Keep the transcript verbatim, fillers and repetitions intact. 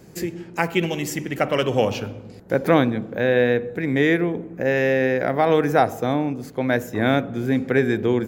aqui no município de Catolé do Rocha? Petrônio, é, primeiro, é, a valorização dos comerciantes, dos empreendedores